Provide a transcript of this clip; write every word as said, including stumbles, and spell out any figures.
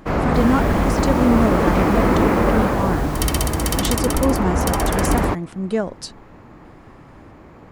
For I did not positively know that I had never done her any harm, I should suppose myself to be suffering from guilt.